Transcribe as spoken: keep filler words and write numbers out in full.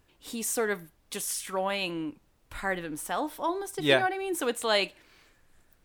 he's sort of destroying part of himself almost, if yeah. you know what I mean. So it's like,